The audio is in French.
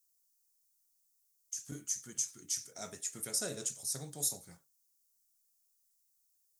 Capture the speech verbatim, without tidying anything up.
Tu peux, tu peux, tu peux, tu peux, ah bah tu peux faire ça et là tu prends cinquante pour cent, frère.